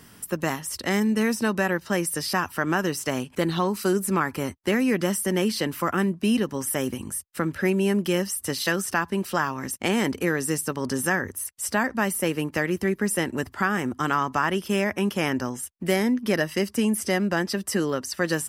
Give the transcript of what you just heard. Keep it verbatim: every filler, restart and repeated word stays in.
the best, and there's no better place to shop for Mother's Day than Whole Foods Market. They're your destination for unbeatable savings, from premium gifts to show-stopping flowers and irresistible desserts. Start by saving thirty-three percent with Prime on all body care and candles. Then get a fifteen-stem bunch of tulips for just